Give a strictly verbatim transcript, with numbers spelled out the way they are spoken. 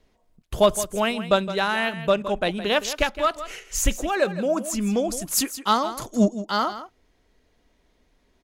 Trois petits points, bonne bière, bonne compagnie. Bref, je capote. C'est quoi le maudit mot? C'est-tu entre ou en?